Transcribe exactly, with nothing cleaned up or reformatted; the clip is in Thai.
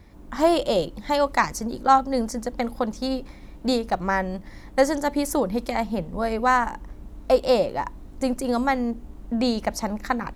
ให้เอกให้โอกาสฉันอีกรอบนึงฉันจะเป็นคนที่ดีกับมันแล้วฉันจะพิสูจน์ให้แกเห็นเว้ยว่าไอเอกอะจริงๆแล้วมันดีกับฉันขนาด